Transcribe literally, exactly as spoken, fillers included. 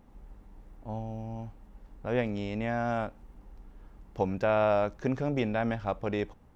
อ๋อแล้วอย่างนี้เนี่ยผมจะขึ้นเครื่องบินได้ไหมครับพอดี